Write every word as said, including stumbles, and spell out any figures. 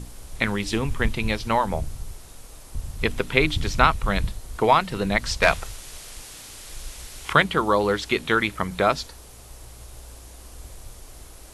and resume printing as normal. If the page does not print, go on to the next step. Printer rollers get dirty from dust,